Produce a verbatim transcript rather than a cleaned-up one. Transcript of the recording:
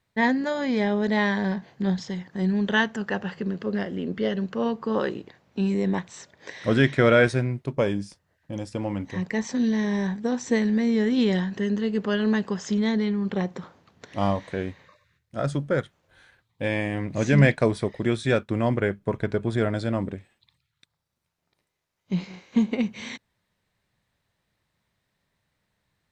Dando y ahora, no sé, en un rato capaz que me ponga a limpiar un poco y, y demás. Oye, ¿qué hora es en tu país en este momento? Acá son las doce del mediodía, tendré que ponerme a cocinar en un rato. Ah, ok. Ah, súper. Em, oye, Sí. me causó curiosidad tu nombre. ¿Por qué te pusieron ese nombre?